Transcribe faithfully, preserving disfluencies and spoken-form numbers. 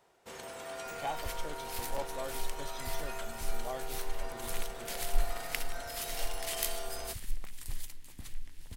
The Catholic Church is the world's largest Christian church and is the largest religious group.